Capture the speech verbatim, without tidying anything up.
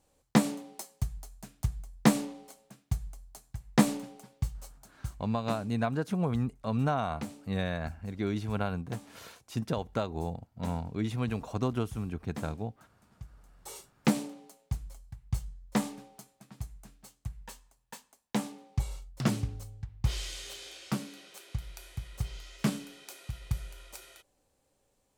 엄마가 네 남자친구 없나? 예, 이렇게 의심을 하는데 진짜 없다고. 어, 의심을 좀 걷어줬으면 좋겠다고.